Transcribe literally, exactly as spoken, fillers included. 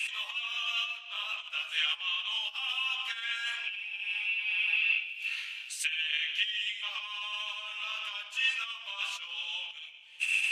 関ヶ原勝ちな場所